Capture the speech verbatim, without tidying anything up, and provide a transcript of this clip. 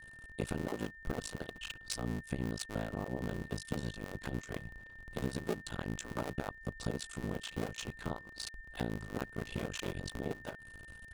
If a noted personage, some famous man or woman, is visiting the country, it is a good time to write up the place from which he or she comes, and the record he or she has made there.